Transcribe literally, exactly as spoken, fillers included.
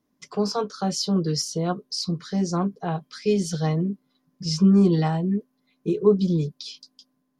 Des concentrations de Serbes sont présentes à Prizren, Gnjilane et Obilić.